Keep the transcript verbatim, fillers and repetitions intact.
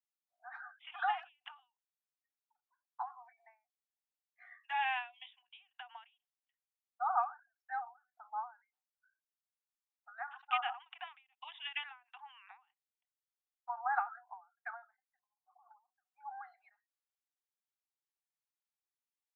شو رايته؟ أعوذ بالله. ده مش مدير، ده مريض. اه بتاعه بيطلعوا عليه. والله هم كده هم كده ما بيرقوش غير اللي عندهم عقد. والله العظيم اه كمان بحس ان هم اللي بيرقوا.